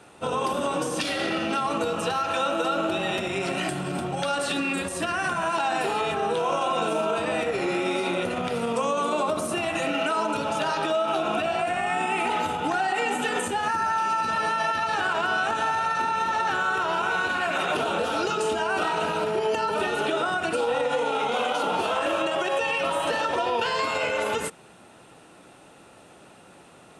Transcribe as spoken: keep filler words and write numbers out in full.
Oh, I'm sitting on the dock of the bay, watching the tide roll away. Oh, I'm sitting on the dock of the bay, wasting time. It looks like nothing's gonna change, and everything still remains the same.